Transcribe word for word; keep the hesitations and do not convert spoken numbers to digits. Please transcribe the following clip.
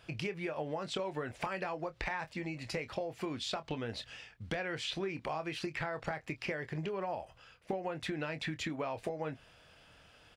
give you a once-over and find out what path you need to take, whole foods, supplements, better sleep, obviously chiropractic care. It can do it all. four one two, nine two two, W E L L, four one